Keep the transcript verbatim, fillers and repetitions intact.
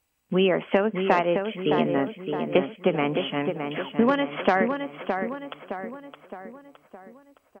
We are so excited are so to be in this, this, this dimension. dimension. We want to start. We want to start. We want to start. We want to start.